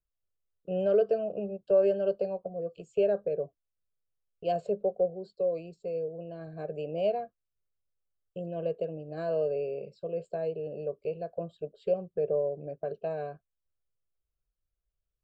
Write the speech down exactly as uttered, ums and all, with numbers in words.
No lo tengo, mm, todavía no lo tengo como yo quisiera, pero y hace poco justo hice una jardinera y no la he terminado de, solo está ahí lo que es la construcción, pero me falta